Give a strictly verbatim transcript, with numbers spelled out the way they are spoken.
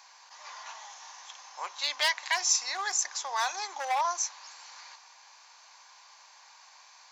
У тебя красивый сексуальный голос.